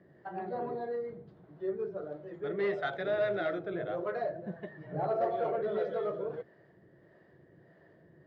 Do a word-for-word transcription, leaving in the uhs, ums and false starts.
మరి మీ సత్యనారాయణ అడుగుతలేరా?